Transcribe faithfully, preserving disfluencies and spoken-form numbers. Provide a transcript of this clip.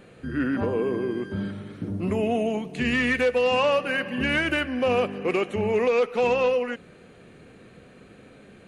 Nous qui des bras, des pieds, des mains, de tout le corps.